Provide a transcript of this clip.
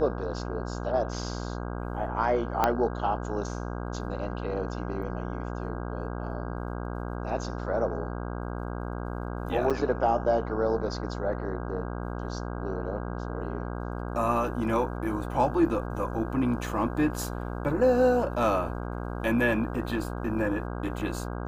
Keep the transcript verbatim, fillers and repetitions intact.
Biscuits. That's I, I I will cop to listen to the N K O T V in my youth too, but um, that's incredible. Yeah. What was it about that Gorilla Biscuits record that just blew it open for you? Uh, you know, it was probably the, the opening trumpets, uh, and then it just and then it, it just